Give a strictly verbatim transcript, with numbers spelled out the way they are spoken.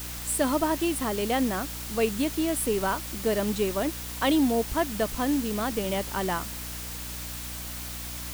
सहभागी झालेल्यांना वैद्यकीय सेवा, गरम जेवण आणि मोफत दफन विमा देण्यात आला.